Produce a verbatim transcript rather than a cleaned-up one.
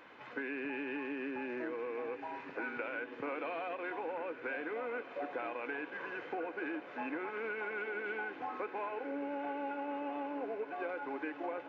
Laisse la roselle, car les nuits sont épineux. Trois roues, bientôt des coiffes